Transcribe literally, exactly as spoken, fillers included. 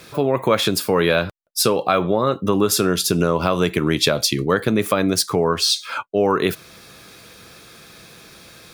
couple more questions for you. So I want the listeners to know how they can reach out to you. Where can they find this course? Or if